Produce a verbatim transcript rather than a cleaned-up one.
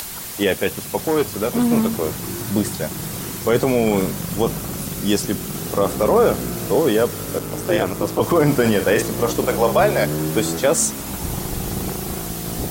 и опять успокоиться, да, то есть, mm-hmm. ну, такое быстрое. Поэтому вот если про второе, то я так постоянно-то спокоен, то нет. А если про что-то глобальное, то сейчас